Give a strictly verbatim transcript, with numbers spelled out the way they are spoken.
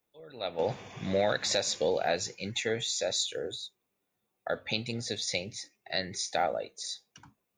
Lower level, more accessible as intercestors, are paintings of saints and stylites.